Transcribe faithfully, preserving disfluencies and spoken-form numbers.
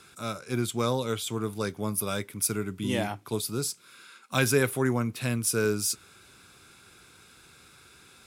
uh, it as well are sort of like ones that I consider to be yeah. close to this. Isaiah forty-one ten says,